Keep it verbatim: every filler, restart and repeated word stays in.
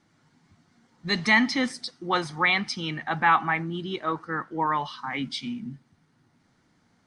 The dentist was ranting about my mediocre oral hygiene.